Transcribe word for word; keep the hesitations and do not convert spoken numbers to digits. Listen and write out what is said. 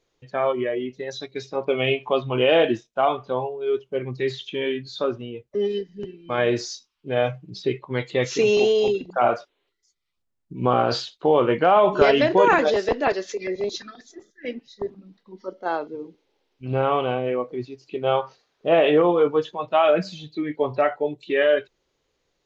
e tal, e aí tem essa questão também com as mulheres e tal, então eu te perguntei se tinha ido sozinha, Uhum. mas, né, não sei como é que é aqui, é um pouco Sim. complicado. Mas, pô, legal, E é cara, e pô, verdade, é verdade. Assim, a gente não se sente muito confortável. não, né, eu acredito que não. É, eu, eu vou te contar, antes de tu me contar como que é